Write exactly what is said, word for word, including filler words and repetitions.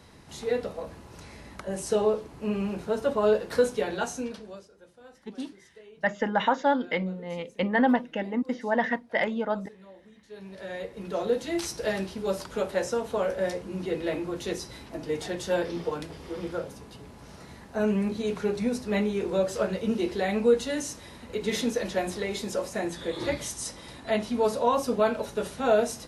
Appreciate all. Uh, so, um, first of all, Christian Lassen, who was the first who went to state, بس اللي حصل ان ان انا ما اتكلمتش ولا خدت اي رد. Norwegian uh, Indologist, and he was professor for uh, Indian languages and literature in Bonn University. Um, he produced many works on Indic languages, editions and translations of Sanskrit texts, and he was also one of the first